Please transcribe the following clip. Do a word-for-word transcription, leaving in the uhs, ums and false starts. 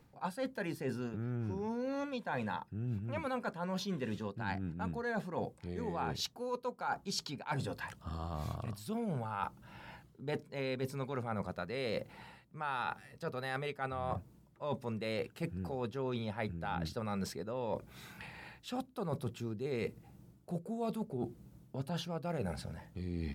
焦ったりせず、うん、ふーんみたいな、うんうん、でもなんか楽しんでる状態、うんうん、これはフロー、要は思考とか意識がある状態。ゾーンは 別,、えー、別のゴルファーの方で、まあちょっとねアメリカのオープンで結構上位に入った人なんですけど、うん、ショットの途中でここはどこ、私は誰なんですよね。えー